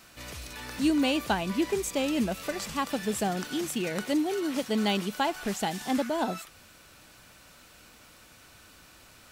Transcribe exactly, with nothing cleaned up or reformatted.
You may find you can stay in the first half of the zone easier than when you hit the ninety-five percent and above.